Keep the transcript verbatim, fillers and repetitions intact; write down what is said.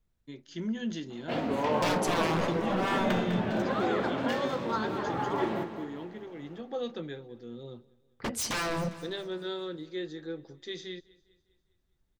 이 김윤진이요. 김윤진이 진출이 그 연기력을 인정받았던 배우거든. 그치. 왜냐면은 이게 지금 국제시